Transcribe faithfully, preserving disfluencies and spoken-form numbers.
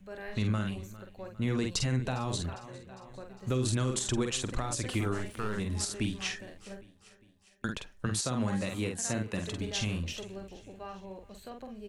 me money, nearly ten thousand, those notes to which the prosecutor referred in his speech, from someone that he had sent them to be changed.